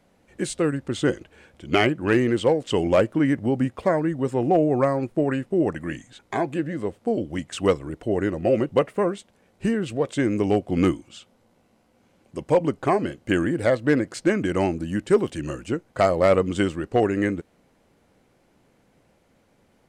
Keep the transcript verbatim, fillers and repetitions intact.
is thirty percent. Tonight, rain is also likely. It will be cloudy with a low around forty-four degrees. I'll give you the full week's weather report in a moment, but first, here's what's in the local news. The public comment period has been extended on the utility merger. Kyle Adams is reporting in